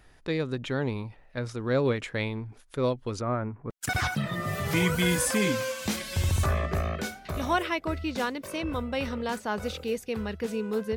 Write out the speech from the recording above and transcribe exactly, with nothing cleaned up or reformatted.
Day of the journey, as the railway train Philip was on. B B C Lahore high court की जानिब से मुंबई हमला साजिश केस के मरकजी मुल्जिम